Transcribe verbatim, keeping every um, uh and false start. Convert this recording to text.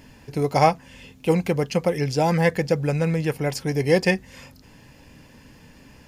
तो कहा कि उनके बच्चों पर इल्ज़ाम है कि जब लंदन में ये फ्लैट्स खरीदे गए थे